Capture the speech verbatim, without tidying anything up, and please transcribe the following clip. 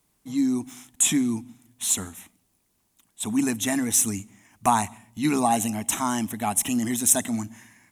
you to serve. So we live generously by utilizing our time for God's kingdom. Here's the second one.